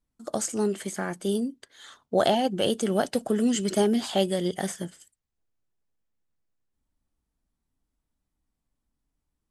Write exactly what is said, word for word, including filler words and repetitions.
اصلا في ساعتين وقاعد بقية الوقت كله مش بتعمل حاجة للأسف.